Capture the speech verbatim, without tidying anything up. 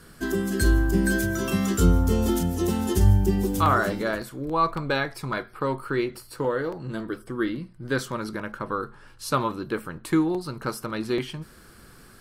Alright guys, welcome back to my Procreate tutorial number three. This one is going to cover some of the different tools and customization.